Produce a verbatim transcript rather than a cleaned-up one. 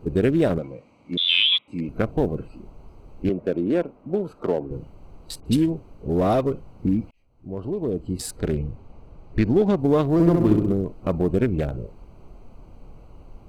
дерев'яними і на поверхі. Інтер'єр був скромним. Стіл, лави, піч, можливо, якісь скрині. Підлога була глинобитною або дерев'яною.